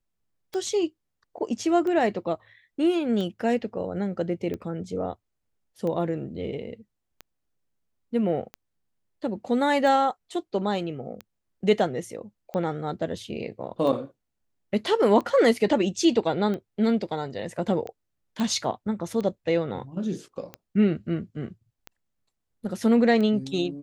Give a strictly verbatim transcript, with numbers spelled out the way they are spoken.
年こういちわぐらいとか、にねんにいっかいとかはなんか出てる感じは、そうあるんで、でも、多分この間、ちょっと前にも出たんですよ。コナンの新しい映画。はい。え、多分わかんないですけど、多分いちいとかなん、なんとかなんじゃないですか、多分。確か。なんかそうだったような。マジっすか。うんうんうん。なんかそのぐらい人気